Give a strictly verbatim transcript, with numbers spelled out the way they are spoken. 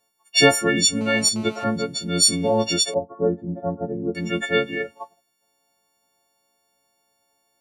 Jefferies remains independent and is the largest operating company within Leucadia.